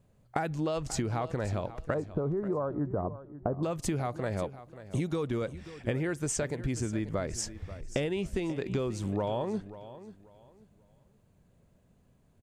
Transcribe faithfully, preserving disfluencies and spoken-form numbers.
I'd love to. How can I help? Right? So here you are at your job. I'd love to. How can I help? You go do it. And here's the second piece of the advice. Anything that goes wrong,